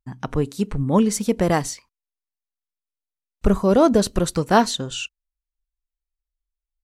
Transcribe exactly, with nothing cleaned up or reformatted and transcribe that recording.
από εκεί που μόλις είχε περάσει. Προχωρώντας προς το δάσος,